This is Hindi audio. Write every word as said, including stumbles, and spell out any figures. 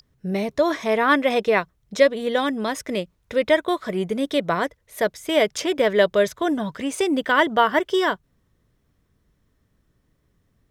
मैं तो हैरान रह गया जब इलॉन मस्क ने ट्विटर को खरीदने के बाद सबसे अच्छे डेवलपर्स को नौकरी से निकाल बाहर किया।